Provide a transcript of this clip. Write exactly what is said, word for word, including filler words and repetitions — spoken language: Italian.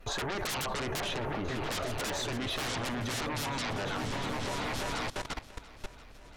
Seguito l'autorità scientifica presso il liceo religioso di Modena.